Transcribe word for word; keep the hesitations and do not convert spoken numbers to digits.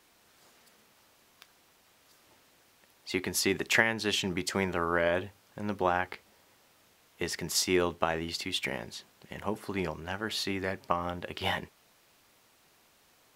So you can see the transition between the red and the black is concealed by these two strands. And hopefully you'll never see that bond again.